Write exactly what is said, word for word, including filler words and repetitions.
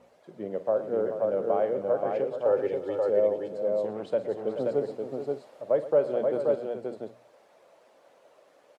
to being a partner in a bio partnerships targeting retail, retail, consumer-centric businesses. businesses. A vice president, vice president, business.